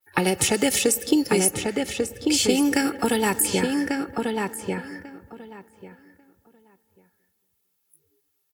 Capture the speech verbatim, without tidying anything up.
Ale przede wszystkim to Ale jest przede wszystkim księga o relacjach. Księga o relacjach.